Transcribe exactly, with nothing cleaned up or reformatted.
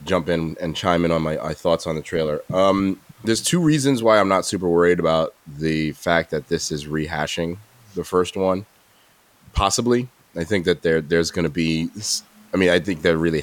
jump in and chime in on my, my thoughts on the trailer. Um, there's two reasons why I'm not super worried about the fact that this is rehashing the first one. Possibly. I think that there there's going to be, I mean, I think they're really